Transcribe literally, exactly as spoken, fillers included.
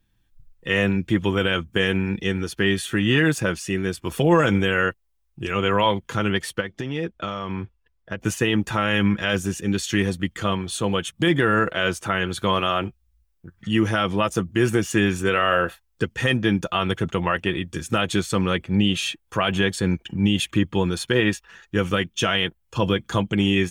And people that have been in the space for years have seen this before, and they're, you know, they're all kind of expecting it. Um, at the same time, as this industry has become so much bigger as time's gone on, you have lots of businesses that are dependent on the crypto market. It's not just some like niche projects and niche people in the space. You have like giant public companies